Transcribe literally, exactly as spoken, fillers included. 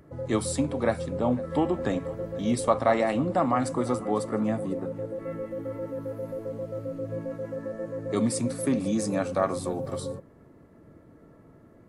Eu sinto gratidão todo o tempo, e isso atrai ainda mais coisas boas para minha vida. Eu me sinto feliz em ajudar os outros.